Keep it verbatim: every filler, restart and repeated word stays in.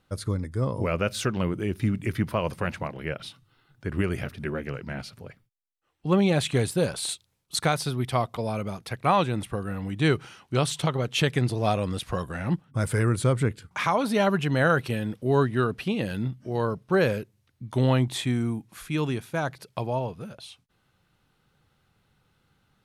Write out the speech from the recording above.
that's going to go. Well, that's certainly, if you if you follow the French model, yes. They'd really have to deregulate massively. Well, let me ask you guys this. Scott says we talk a lot about technology in this program, and we do. We also talk about chickens a lot on this program. My favorite subject. How is the average American or European or Brit going to feel the effect of all of this?